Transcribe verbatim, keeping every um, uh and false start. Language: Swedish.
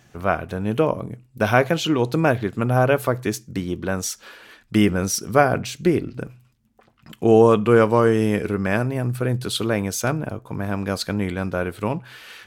världen idag. Det här kanske låter märkligt, men det här är faktiskt Bibelns, Bibelns världsbild. Och då jag var i Rumänien för inte så länge sedan, jag kom hem ganska nyligen därifrån,